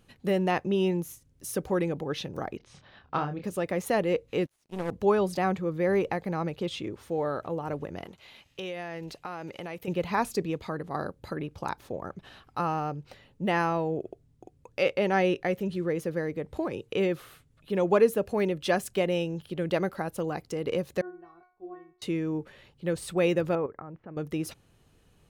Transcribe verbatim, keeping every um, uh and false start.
then that means supporting abortion rights. Um, because like I said, it, it you know, it boils down to a very economic issue for a lot of women. And um, and I think it has to be a part of our party platform. Um, now, and I, I think you raise a very good point. If, you know, what is the point of just getting, you know, Democrats elected if they're not going to, you know, sway the vote on some of these